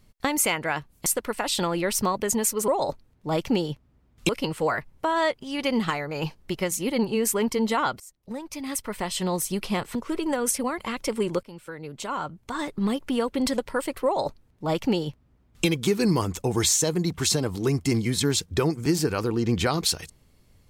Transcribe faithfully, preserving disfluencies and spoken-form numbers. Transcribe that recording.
I'm Sandra. It's the professional your small business was role, like me. Looking for, but you didn't hire me because you didn't use LinkedIn Jobs. LinkedIn has professionals you can't, including those who aren't actively looking for a new job, but might be open to the perfect role, like me. In a given month, over seventy percent of LinkedIn users don't visit other leading job sites.